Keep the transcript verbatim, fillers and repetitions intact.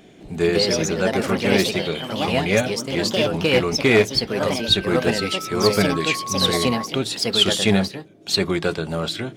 네, Seguridade Frontieristică, România este un pilon cheie al securității europene, deci noi toți susținem securitatea noastră